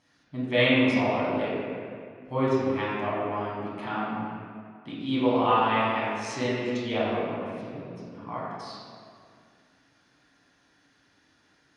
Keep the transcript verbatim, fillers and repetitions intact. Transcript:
In vain was all our labour, poison hath our wine become, the evil eye hath singed yellow our fields and hearts.